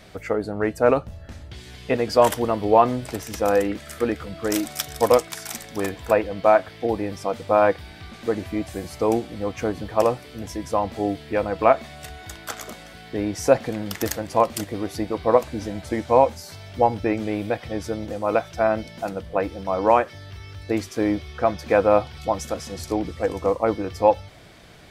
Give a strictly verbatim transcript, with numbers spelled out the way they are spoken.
a chosen retailer. In example number one, this is a fully complete product with plate and back already inside the bag, ready for you to install in your chosen colour, in this example piano black. The second different type you could receive your product is in two parts, one being the mechanism in my left hand and the plate in my right. These two come together. Once that's installed, the plate will go over the top